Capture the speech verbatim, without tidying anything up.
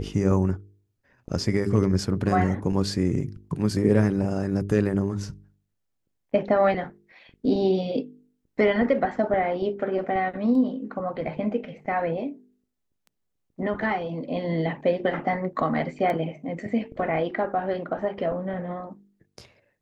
y a una. Así que dejo que me sorprenda, Bueno, como si, como si vieras en la, en la tele nomás. está bueno. Y, pero no te pasa por ahí, porque para mí, como que la gente que sabe no cae en, en las películas tan comerciales. Entonces, por ahí capaz ven cosas que a uno no.